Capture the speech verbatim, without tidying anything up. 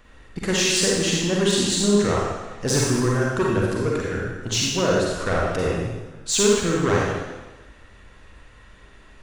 because she said we should never see Snowdrop, as if we were not good enough to look at her, and she was, the proud thing, served her right.